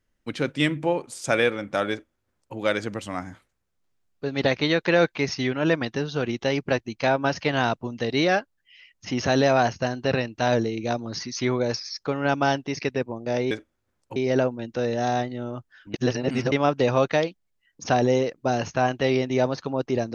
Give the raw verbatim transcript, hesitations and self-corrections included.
mucho tiempo, sale rentable jugar ese personaje. Pues mira que yo creo que si uno le mete sus horitas y practica más que nada puntería, sí sale bastante rentable, digamos. Si, si jugas con una mantis que te ponga ahí Es- el aumento de daño, y le haces el Ujú. team up de Hawkeye, sale bastante bien, digamos, como tirando.